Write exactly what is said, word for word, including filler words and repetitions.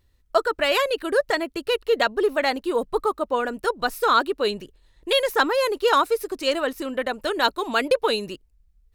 ఒక ప్రయాణీకుడు తన టికెట్కి డబ్బులివ్వడానికి ఒప్పుకోకపోవడంతో బస్సు ఆగిపోయింది, నేను సమయానికి ఆఫీసుకు చేరవలసి ఉండటంతో నాకు మండిపోయింది.